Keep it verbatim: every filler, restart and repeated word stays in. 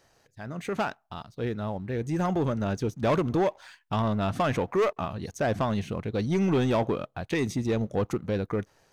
才能吃饭啊。所以呢，我们这个鸡汤部分呢就聊这么多，然后呢放一首歌啊，也再放一首这个英伦摇滚啊。这一期节目我准备的歌